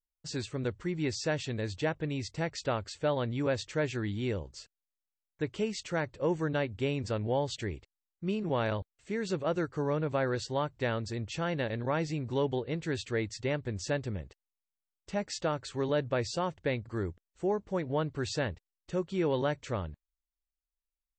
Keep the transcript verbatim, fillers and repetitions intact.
losses from the previous session as Japanese tech stocks fell on U S Treasury yields. The case tracked overnight gains on Wall Street. Meanwhile, fears of other coronavirus lockdowns in China and rising global interest rates dampened sentiment. Tech stocks were led by SoftBank Group, four point one percent, Tokyo Electron,